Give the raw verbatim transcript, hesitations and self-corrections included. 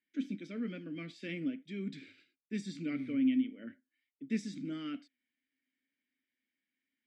interesting because I remember Marsh saying, like, dude, this is not going anywhere. This is not